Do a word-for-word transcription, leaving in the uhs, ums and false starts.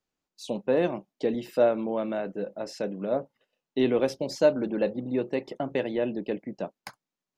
Son père, Khalifa Mohammad Assadullah, est le responsable de la Bibliothèque impériale de Calcutta.